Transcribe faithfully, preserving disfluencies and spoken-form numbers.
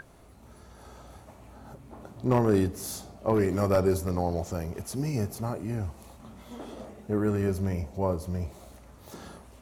Normally it's, oh wait, no, that is the normal thing. It's me, it's not you. It really is me, was me.